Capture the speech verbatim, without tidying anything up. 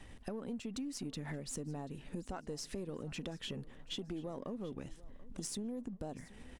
"I will introduce you to her," said Mattie, who thought this fatal introduction should be well over with. "The sooner the better."